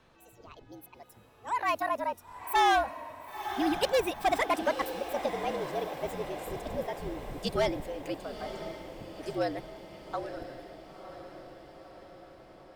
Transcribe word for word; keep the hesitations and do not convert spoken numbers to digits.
Yeah, it means a lot. Alright, alright, alright. So, you, you, it means for the fact that you got accepted in mining engineering at Varsity University, it means that you did well in grade twelve, right? You did well, eh? How well?